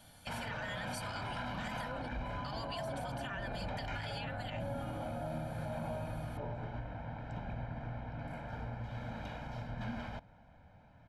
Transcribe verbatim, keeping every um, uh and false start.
قفل على نفسه قوي، وحتى هو بياخد فترة على ما يبدأ بقى يعمل